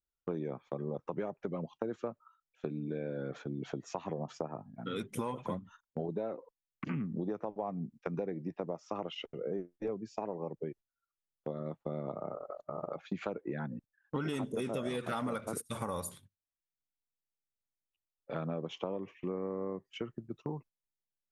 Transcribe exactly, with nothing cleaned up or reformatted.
فالطبيعة بتبقى مختلفة في في في الصحراء نفسها يعني إطلاقا. وده ودي طبعا تندرج، دي تبع الصحراء الشرقية ودي الصحراء الغربية، ففي فرق يعني. قول لي انت ايه طبيعة عملك في الصحراء اصلا؟ انا بشتغل في شركة بترول.